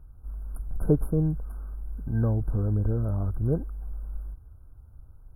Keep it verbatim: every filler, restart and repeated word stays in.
takes in no perimeter argument.